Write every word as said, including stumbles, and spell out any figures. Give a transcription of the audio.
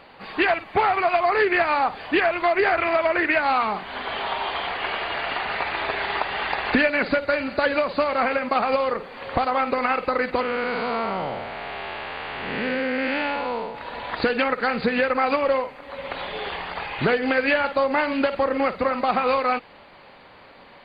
y el pueblo de Bolivia y el gobierno de Bolivia. Tiene setenta y dos horas el embajador para abandonar territorio. Señor canciller Maduro, de inmediato mande por nuestro embajador a